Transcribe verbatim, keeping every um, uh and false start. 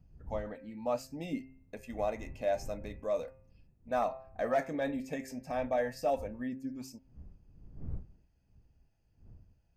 requirement you must meet if you want to get cast on Big Brother. Now, I recommend you take some time by yourself and read through this